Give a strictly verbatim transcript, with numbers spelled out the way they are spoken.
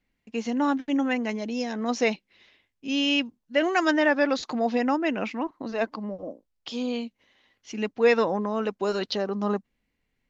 que dicen, no, a mí no me engañaría, no sé. Y de alguna manera verlos como fenómenos, ¿no? O sea, como que si le puedo o no le puedo echar o no le